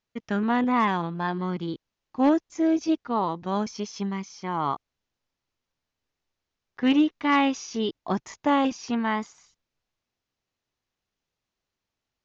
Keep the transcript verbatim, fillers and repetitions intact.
とマナーを守り、交通事故を防止しましょう。繰り返しお伝えします。